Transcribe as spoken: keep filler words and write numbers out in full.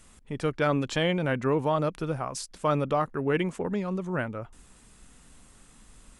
He took down the chain and I drove on up to the house to find the doctor waiting for me on the veranda.